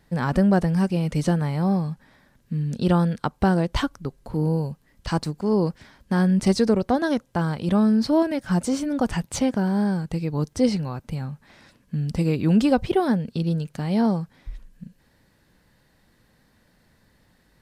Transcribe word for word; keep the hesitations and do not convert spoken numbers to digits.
아등바등하게 되잖아요. 음, 이런 압박을 탁 놓고 다두고 난 제주도로 떠나겠다 이런 소원을 가지시는 것 자체가 되게 멋지신 것 같아요. 음, 되게 용기가 필요한 일이니까요.